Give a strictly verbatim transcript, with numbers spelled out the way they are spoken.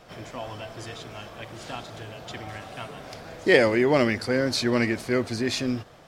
control of that possession, they, they can start to do that chipping around, can't they? Yeah, well, you want to win clearance, you want to get field position.